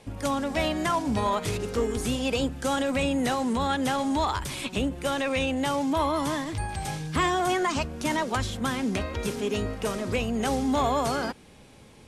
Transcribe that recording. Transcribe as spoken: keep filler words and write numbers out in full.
Gonna rain no more. It goes, it ain't gonna rain no more, no more. Ain't gonna rain no more. How in the heck can I wash my neck if it ain't gonna rain no more?